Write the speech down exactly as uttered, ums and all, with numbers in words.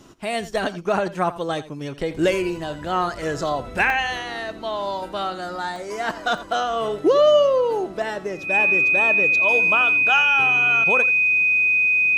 hands down, you gotta drop a like with me, okay? Lady Nagant is a bad motherfucker, like, yo, woo! Bad bitch, bad bitch, bad bitch, oh my god! Hold it.